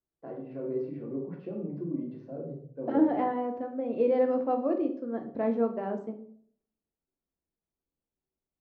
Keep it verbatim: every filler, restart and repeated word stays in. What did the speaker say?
A gente joga esse jogo. Eu curtia muito o Luigi, sabe? Ah, Também. ah, eu também. Ele era meu favorito, né, pra jogar. Eu sempre